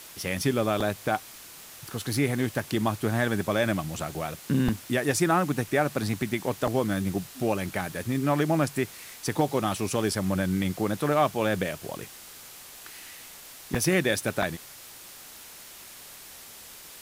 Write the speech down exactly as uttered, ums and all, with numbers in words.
sen sillä lailla, että koska siihen yhtäkkiä mahtui ihan helvetin paljon enemmän musaa kuin L P. Mm. Ja, ja siinä aina kun tehtiin L P, niin siinä piti ottaa huomioon niin kuin puolen käänteet. Niin ne oli monesti, se kokonaisuus oli semmoinen, niin kuin, että oli A-puoli ja B-puoli. Ja C D:stä tätä ei